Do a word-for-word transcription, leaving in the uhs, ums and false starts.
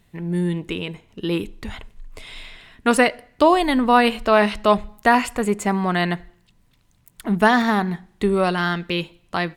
myyntiin liittyen. No se toinen vaihtoehto, tästä sitten semmonen vähän työläämpi tai